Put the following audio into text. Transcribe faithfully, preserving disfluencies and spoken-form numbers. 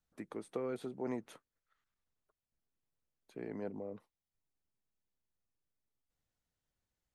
ticos, todo eso es bonito. Sí, mi hermano.